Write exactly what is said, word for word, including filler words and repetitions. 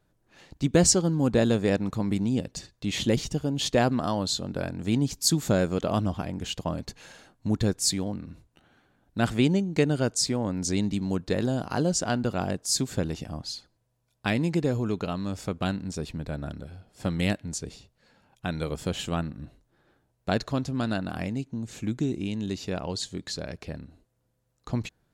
Die besseren Modelle werden kombiniert, die schlechteren sterben aus und ein wenig Zufall wird auch noch eingestreut. Mutationen. Nach wenigen Generationen sehen die Modelle alles andere als zufällig aus. Einige der Hologramme verbanden sich miteinander, vermehrten sich, andere verschwanden. Bald konnte man an einigen flügelähnliche Auswüchse erkennen. Computer